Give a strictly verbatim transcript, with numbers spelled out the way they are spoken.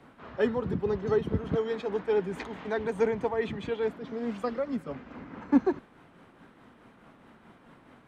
Ej mordy, bo nagrywaliśmy różne ujęcia do teledysków i nagle zorientowaliśmy się, że jesteśmy już za granicą.